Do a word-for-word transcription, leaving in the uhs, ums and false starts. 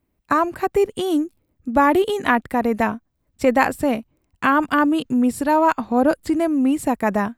ᱟᱢ ᱠᱷᱟᱹᱛᱤᱨ ᱤᱧ ᱵᱟᱹᱲᱤᱡ ᱤᱧ ᱟᱴᱠᱟᱨ ᱮᱫᱟ ᱪᱮᱫᱟᱜ ᱥᱮ ᱟᱢ ᱟᱢᱤᱡ ᱢᱤᱥᱨᱟᱣᱟᱜ ᱦᱚᱨᱚᱜ ᱪᱤᱱᱮᱢ ᱢᱤᱥ ᱟᱠᱟᱫᱟ ᱾